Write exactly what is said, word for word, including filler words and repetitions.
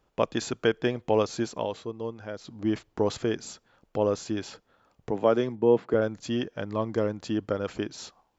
Participating policies are also known as with-profits policies, providing both guarantee and non-guarantee benefits.